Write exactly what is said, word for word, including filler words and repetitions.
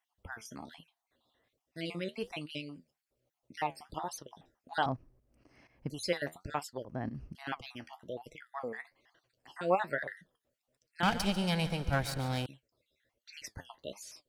personally. Now you may be thinking, that's impossible. Well, if you say that's impossible, then you're not being impeccable with your word. However, not taking anything personally takes practice.